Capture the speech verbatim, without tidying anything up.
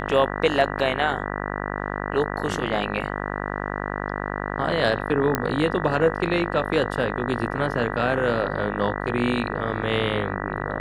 Job पे लग गए ना, लोग खुश हो जाएंगे। हाँ यार, फिर वो ये तो भारत के लिए काफ़ी अच्छा है, क्योंकि जितना सरकार अ, नौकरी अ, में